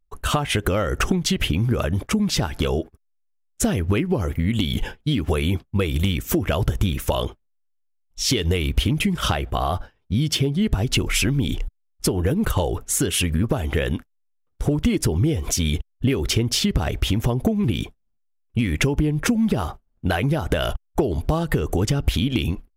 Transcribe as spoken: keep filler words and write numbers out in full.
喀什噶尔冲积平原中下游，在维吾尔语里意为美丽富饶的地方。县内平均海拔一千一百九十米，总人口四十余万人，土地总面积六千七百平方公里，与周边中亚、南亚的共八个国家毗邻，